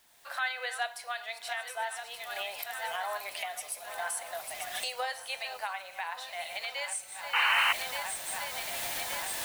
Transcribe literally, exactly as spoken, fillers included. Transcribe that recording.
Kanye was up two hundred champs last week. I mean, I don't want to get canceled, so we're not saying nothing. He was giving Kanye passionate, and it is, and it is, and it is.